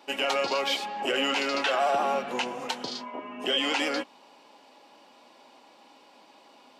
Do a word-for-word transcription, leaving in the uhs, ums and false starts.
Galabash, yeah you little dog, yeah you little.